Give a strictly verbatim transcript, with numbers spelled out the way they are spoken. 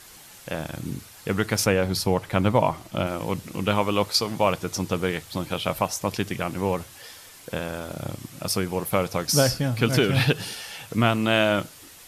Jag brukar säga hur svårt kan det vara. Och, och det har väl också varit ett sånt där begrepp som kanske har fastnat lite grann i vår, alltså i vår företagskultur. Verkligen, verkligen. Men